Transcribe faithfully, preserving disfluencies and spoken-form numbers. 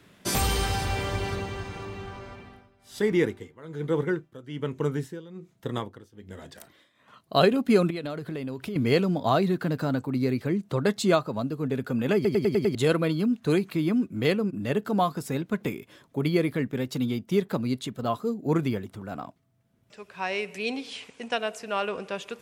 செய்தி அறிக்கை வழங்குகின்றவர்கள் பிரதீபன் பிரதிசீலன், திருநாவுக்கரசு விக்னராஜா. ஐரோப்பிய ஒன்றிய நாடுகளை நோக்கி மேலும் ஆயிரக்கணக்கான குடியேறிகள் தொடர்ச்சியாக வந்து கொண்டிருக்கும் நிலையில் ஜெர்மனியும் துருக்கியும் மேலும் நெருக்கமாக செயல்பட்டு குடியேறிகள் பிரச்சினையை தீர்க்க முயற்சிப்பதாக உறுதியளித்துள்ளன.